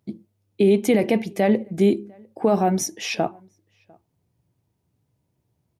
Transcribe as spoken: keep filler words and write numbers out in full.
et était la capitale des Khwarramshaห์.